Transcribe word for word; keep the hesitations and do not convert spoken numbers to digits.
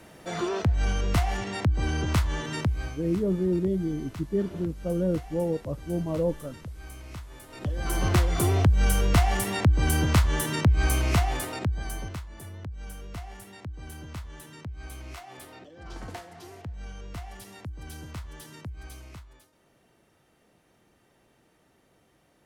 За ее заявление. И теперь предоставляю слово послу Марокко.